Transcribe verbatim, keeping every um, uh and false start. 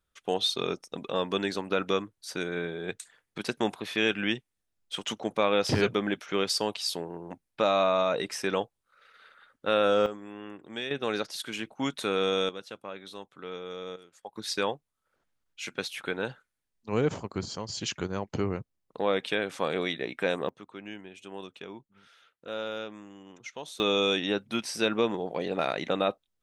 Je pense euh, un un bon exemple d'album. C'est peut-être mon préféré de lui, surtout comparé à ses Ok. albums les plus récents qui sont pas excellents. Euh, mais dans les artistes que j'écoute, euh, bah tiens par exemple euh, Franck Océan, je sais pas si tu connais. Ouais, Franco-Océan, si je connais un peu, ouais. Ouais, ok, enfin oui, il est quand même un peu connu, mais je demande au cas où. Mm. Euh, je pense euh, il y a deux de ses albums, bon, il y en a, il en a